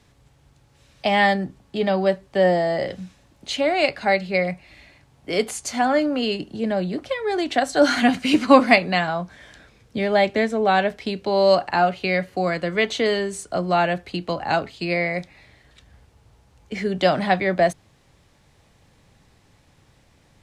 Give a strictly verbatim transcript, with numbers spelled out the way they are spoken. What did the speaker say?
And, you know, with the Chariot card here, it's telling me, you know, you can't really trust a lot of people right now. You're like, there's a lot of people out here for the riches, a lot of people out here who don't have your best.